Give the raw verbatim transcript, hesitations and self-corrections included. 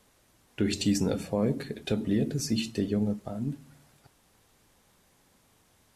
Durch diesen Erfolg etablierte sich der junge Mann